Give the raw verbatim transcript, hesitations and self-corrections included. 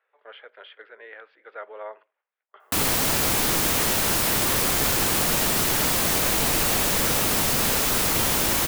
a hetvenes évek zenéhez igazából a